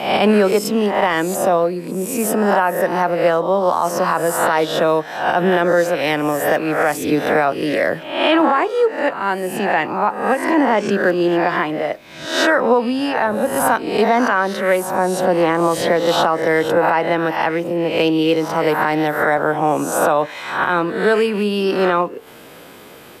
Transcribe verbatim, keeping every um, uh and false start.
and you'll get to meet them. So you can see some of the dogs that we have available. We'll also have a slideshow of numbers of animals that we've rescued throughout the year. And why do you put on this event? What's kind of that deeper meaning behind it? Sure. Well, we um, put this on, event on to raise funds for the animals here at the shelter, to provide them with everything that they need until they find their forever home. So um, really, we, you know,